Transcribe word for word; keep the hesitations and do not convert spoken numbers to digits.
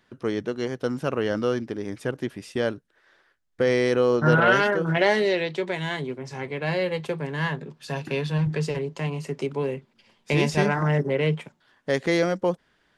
el proyecto que ellos están desarrollando de inteligencia artificial. Pero de Ah, no resto, era de derecho penal, yo pensaba que era de derecho penal. O sea, es que ellos son especialistas en ese tipo de, en sí, esa sí. rama del derecho. Es que yo me postulé